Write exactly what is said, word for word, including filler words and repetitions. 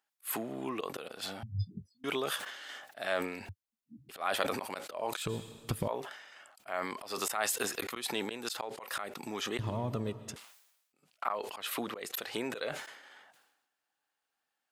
faul oder säuerlich. Ähm, Im Fleisch wäre das nach einem Tag schon der Fall. Ähm, also das heisst, eine gewisse Mindesthaltbarkeit musst du haben, damit auch kannst Food Waste verhindern.